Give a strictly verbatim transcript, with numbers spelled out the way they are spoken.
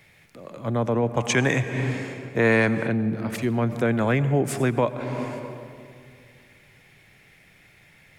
another opportunity um, in a few months down the line, hopefully. But